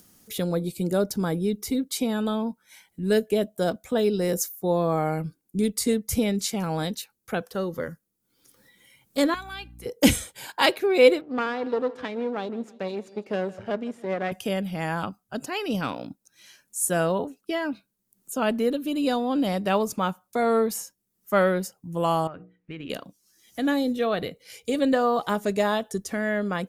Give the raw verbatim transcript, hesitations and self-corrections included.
where you can go to my YouTube channel, look at the playlist for YouTube ten Challenge Preptober. And I liked it. I created my little tiny writing space because hubby said I can't have a tiny home. So yeah, so I did a video on that. That was my first, first vlog video. And I enjoyed it. Even though I forgot to turn my